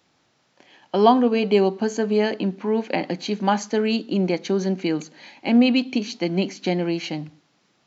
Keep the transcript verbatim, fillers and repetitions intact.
Along the way, they will persevere, improve, and achieve mastery in their chosen fields, and maybe teach the next generation.